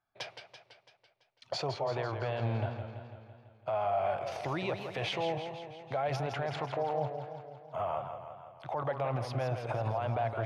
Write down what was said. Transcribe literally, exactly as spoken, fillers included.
So far, there have been uh, three official guys in the transfer portal. Uh, quarterback Donovan Smith, and then linebacker